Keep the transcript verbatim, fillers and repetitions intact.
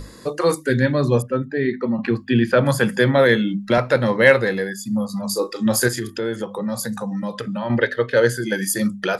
Nosotros tenemos bastante, como que utilizamos el tema del plátano verde, le decimos nosotros. No sé si ustedes lo conocen con otro nombre, creo que a veces le dicen